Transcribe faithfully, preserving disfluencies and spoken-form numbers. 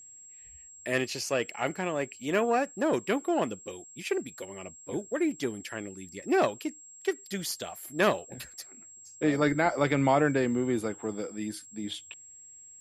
And it's just like, I'm kind of like, you know what? No, don't go on the boat. You shouldn't be going on a boat. What are you doing trying to leave the... No, get, get do stuff. No. Hey, like not like in modern day movies, like where the, these these